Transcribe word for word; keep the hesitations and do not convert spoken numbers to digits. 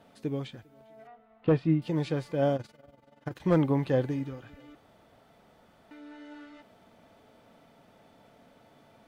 باشد. کسی که نشسته است حتما گم کرده ای دارد.